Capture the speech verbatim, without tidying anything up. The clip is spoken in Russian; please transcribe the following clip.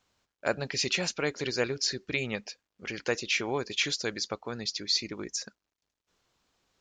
Однако сейчас проект резолюции принят, в результате чего это чувство обеспокоенности усиливается.